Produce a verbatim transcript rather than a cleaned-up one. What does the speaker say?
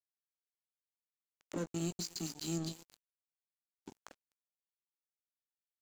в подъезде денег